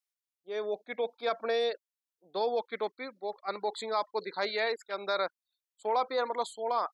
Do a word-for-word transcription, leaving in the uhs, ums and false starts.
ये walkie talkie अपने दो वॉकी टॉकी अनबॉक्सिंग आपको दिखाई है। इसके अंदर सोलह पेयर मतलब सोलह